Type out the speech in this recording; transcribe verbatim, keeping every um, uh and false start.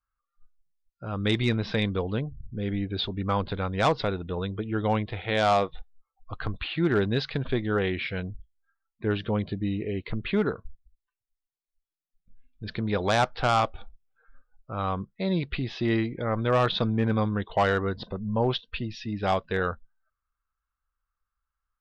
uh, maybe in the same building. Maybe this will be mounted on the outside of the building, but you're going to have a computer. In this configuration, there's going to be a computer. This can be a laptop, um, any P C. Um, there are some minimum requirements, but most P Cs out there